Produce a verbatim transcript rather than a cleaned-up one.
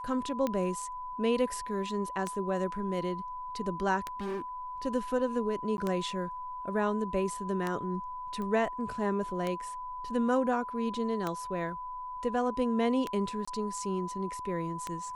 comfortable base, made excursions as the weather permitted to the Black Butte, to the foot of the Whitney Glacier, around the base of the mountain, to Rhett and Klamath Lakes, to the Modoc region and elsewhere, developing many interesting scenes and experiences.